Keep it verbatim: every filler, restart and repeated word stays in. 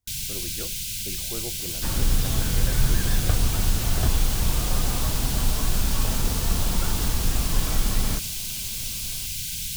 proveyó el juego que lanzó la primera actualización.